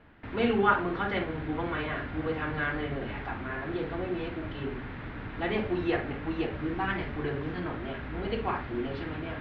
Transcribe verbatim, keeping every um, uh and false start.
ไม่รู้อ่ะมึงเข้าใจมึงกูบ้างไหมอ่ะกูไปทำงานเหนื่อยๆกลับมาน้ำเย็นก็ไม่มีให้กูกินแล้วเนี่ยกูเหยียบเนี่ยกูเหยียบพื้นบ้านเนี่ยกูเดินพื้นถนนเนี่ยมึงไม่ได้กวาดถูเลยใช่ไหมเนี่ย